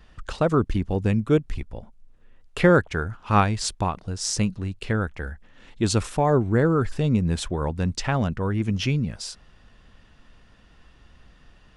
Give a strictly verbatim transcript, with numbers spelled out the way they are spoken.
clever people than good people. Character, high, spotless, saintly character, is a far rarer thing in this world than talent or even genius.